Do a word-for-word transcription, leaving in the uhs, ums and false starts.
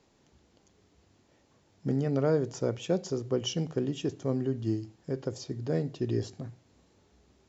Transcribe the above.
мне нравится общаться с большим количеством людей это всегда интересно